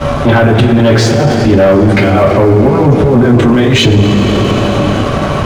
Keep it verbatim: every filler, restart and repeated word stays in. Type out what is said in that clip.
how to do the next step. You know, we've got a world full of information